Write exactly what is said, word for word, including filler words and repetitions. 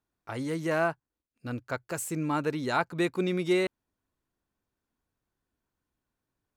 ಅಯ್ಯಯ್ಯಾ, ನನ್ ಕಕ್ಕಸ್ಸಿನ್ ಮಾದರಿ ಯಾಕ್ಬೇಕು ನಿಮಿಗೆ?